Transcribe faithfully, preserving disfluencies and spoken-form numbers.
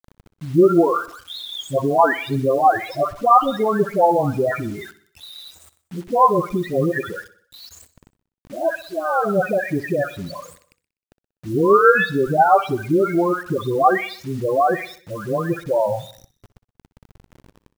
Good work. The light and the lights are probably going to fall on deaf ears. We call those people hypocrites. That's not an effective testimony. Words without the good works of the lights and the lights are going to fall